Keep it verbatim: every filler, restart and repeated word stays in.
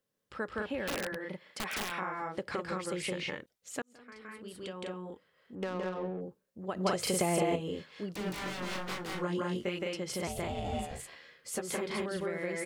prepared to have the conversation. Sometimes we don't know what, what to say. We don't have the right thing to say. Sometimes, Sometimes we're very